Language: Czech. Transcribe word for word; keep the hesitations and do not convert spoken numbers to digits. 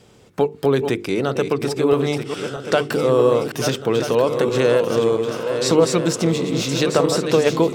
po, politiky, na té politické úrovni, tak uh, ty jsi politolog, takže uh, souhlasil bys s tím, že, že tam se to jako